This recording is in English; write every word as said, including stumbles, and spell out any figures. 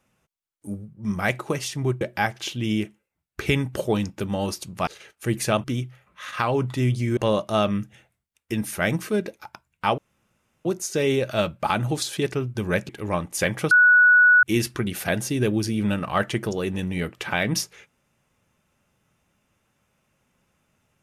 my question would be actually pinpoint the most. For example, how do you, um, in Frankfurt, I would say uh, Bahnhofsviertel, the red around Central, is pretty fancy. There was even an article in the New York Times